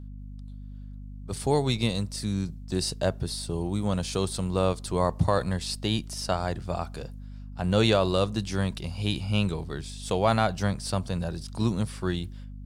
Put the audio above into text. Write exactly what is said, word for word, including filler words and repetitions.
Before we get into this episode, we want to show some love to our partner, Stateside Vodka. I know y'all love to drink and hate hangovers, so why not drink something that is gluten-free,